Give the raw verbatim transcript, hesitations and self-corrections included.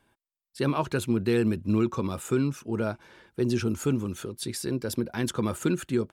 Sie haben auch das Modell mit null Komma fünf oder, wenn Sie schon fünfundvierzig sind, das mit eins Komma fünf Dioptrien